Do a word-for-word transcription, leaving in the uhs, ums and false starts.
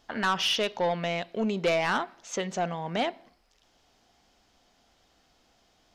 nasce come un'idea senza nome